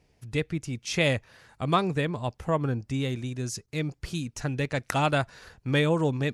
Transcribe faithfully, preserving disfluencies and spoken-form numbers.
deputy chair. Among them are prominent D A leaders M P Thandeka Gqada, mayoral me